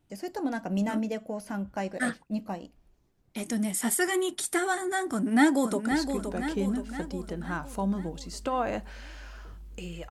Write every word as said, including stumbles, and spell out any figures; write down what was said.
でそれともなんか南でこうさんかいぐらい、にかい。えっとね、さすがに北はなんか名護とか名護とか。Kende, fordi den har formet vores historie.